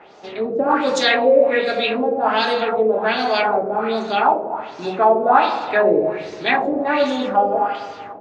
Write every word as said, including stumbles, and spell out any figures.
इंसान को चाहिए कि कभी हिम्मत न हारे बल्कि मकान वार नाकामियों का मुकाबला करे। मैं सुनने वाली था